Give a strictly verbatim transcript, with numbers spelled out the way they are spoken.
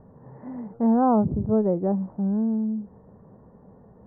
And a lot of people they just hmm